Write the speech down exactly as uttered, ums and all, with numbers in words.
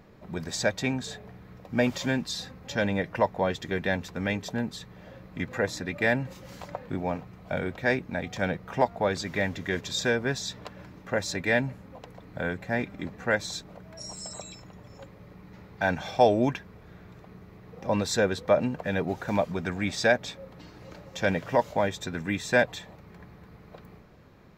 with the settings, maintenance, turning it clockwise to go down to the maintenance. You press it again, we want OK, now you turn it clockwise again to go to service, press again, OK, you press and hold on the service button and it will come up with the reset. Turn it clockwise to the reset,